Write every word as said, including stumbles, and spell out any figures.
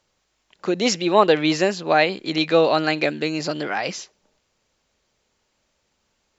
Could this be one of the reasons why illegal online gambling is on the rise?